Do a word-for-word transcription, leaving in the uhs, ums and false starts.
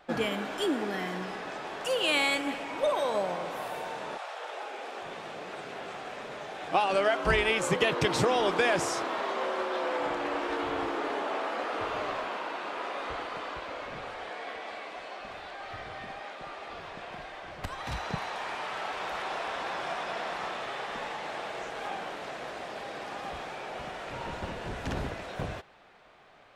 London, England, Ian Wolfe. Oh, the referee needs to get control of this.